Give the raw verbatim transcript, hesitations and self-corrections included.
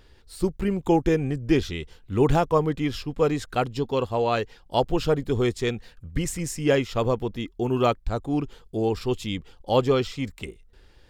supreme কোর্টের নির্দেশে লোঢা কমিটির সুপারিশ কার্যকর হওয়ায় অপসারিত হয়েছেন বিসিসিআই সভাপতি অনুরাগ ঠাকুর ও সচিব অজয় শিরকে